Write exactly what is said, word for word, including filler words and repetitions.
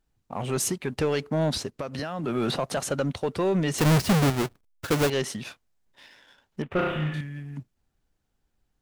Alors je sais que théoriquement c'est pas bien de sortir sa dame trop tôt, mais c'est mon style de jeu, très agressif. Et toi tu...